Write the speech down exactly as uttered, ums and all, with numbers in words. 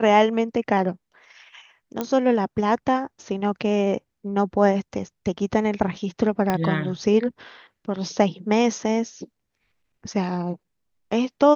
realmente caro. No solo la plata, sino que no puedes, te, te quitan el registro para Claro. conducir por seis meses. O sea, es todo